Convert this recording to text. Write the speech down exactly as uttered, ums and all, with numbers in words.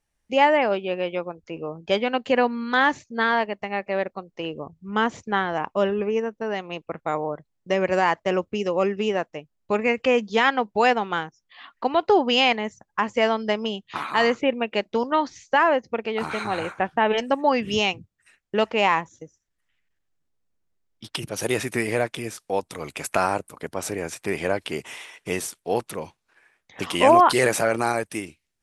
Día de hoy llegué yo contigo. Ya yo no quiero más nada que tenga que ver contigo. Más nada. Olvídate de mí, por favor. De verdad, te lo pido, olvídate. Porque es que ya no puedo más. ¿Cómo tú vienes hacia donde mí a Ah, decirme que tú no sabes por qué yo estoy ah. molesta, sabiendo muy bien lo que haces? ¿Y qué pasaría si te dijera que es otro el que está harto? ¿Qué pasaría si te dijera que es otro el que ya no Oh, quiere saber nada de ti?